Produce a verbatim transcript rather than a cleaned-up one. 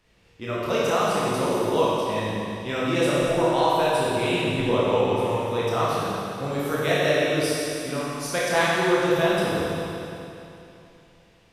You know, Klay Thompson gets overlooked, and, you know, he has a poor offensive game, and people are like, oh, what's wrong with Klay Thompson? When we forget that he was, you know, spectacular defensively.